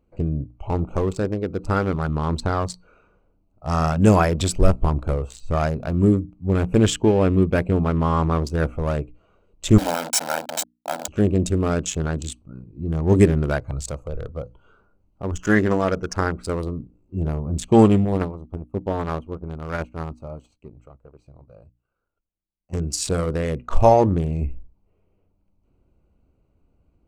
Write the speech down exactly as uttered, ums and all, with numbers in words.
in Palm Coast, I think, at the time, at my mom's house. Uh, no, I had just left Palm Coast. So I, I moved, when I finished school, I moved back in with my mom. I was there for like two months, and I, just, I was drinking too much, and I just, you know, we'll get into that kind of stuff later. But I was drinking a lot at the time because I wasn't, you know, in school anymore, and I wasn't playing football, and I was working in a restaurant, so I was just getting drunk every single day. And so they had called me